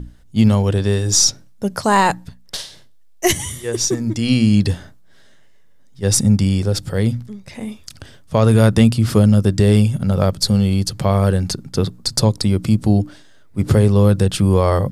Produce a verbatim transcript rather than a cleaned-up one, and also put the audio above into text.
You know what it is. The clap. Yes, indeed. Yes, indeed. Let's pray. Okay. Father God, thank you for another day, another opportunity to pod and to, to, to talk to your people. We pray, Lord, that you are